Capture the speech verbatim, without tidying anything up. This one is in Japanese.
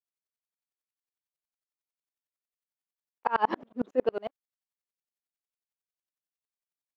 ああ、そういうことね。